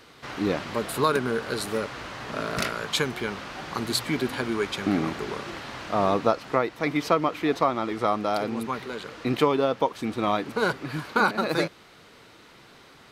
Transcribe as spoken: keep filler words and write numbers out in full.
Yeah. But Vladimir is the uh, champion, undisputed heavyweight champion mm. of the world. Uh, that's great. Thank you so much for your time, Alexander. It was my pleasure. Enjoy the boxing tonight.